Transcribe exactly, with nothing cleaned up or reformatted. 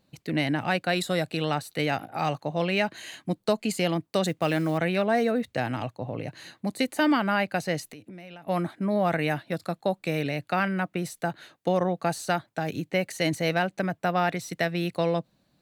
kehittyneenä aika isojakin lasteja alkoholia, mutta toki siellä on tosi paljon nuoria, joilla ei ole yhtään alkoholia. Mutta sitten samanaikaisesti meillä on nuoria, jotka kokeilee kannabista porukassa tai itekseen. Se ei välttämättä vaadi sitä viikonloppua